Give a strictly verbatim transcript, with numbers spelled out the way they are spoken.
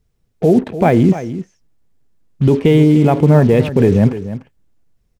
outro país do que ir lá pro Nordeste, por exemplo.